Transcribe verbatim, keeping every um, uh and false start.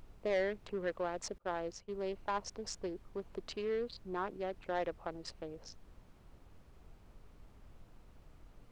There, to her glad surprise, he lay fast asleep, with the tears not yet dried upon his face.